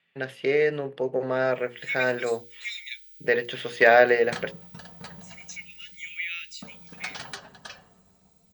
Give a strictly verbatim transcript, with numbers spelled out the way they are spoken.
haciendo, un poco más reflejada en los derechos sociales de las personas.